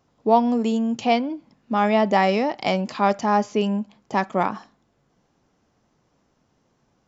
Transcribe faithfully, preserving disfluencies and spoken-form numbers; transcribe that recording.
Wong Lin Ken Maria Dyer and Kartar Singh Thakral